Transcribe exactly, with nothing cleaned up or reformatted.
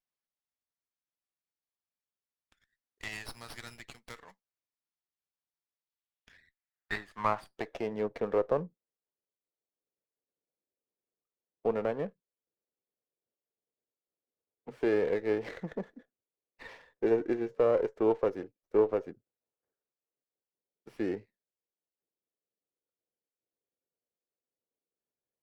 ¿Es más grande que un perro? ¿Es más pequeño que un ratón? ¿Una araña? Sí, ok. Ese, ese estaba- estuvo fácil, estuvo fácil. Sí,